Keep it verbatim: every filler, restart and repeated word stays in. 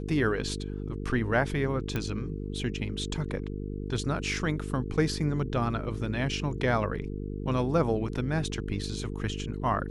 theorist of pre-Raphaelitism, Sir James Tuckett, does not shrink from placing the Madonna of the National Gallery on a level with the masterpieces of Christian art.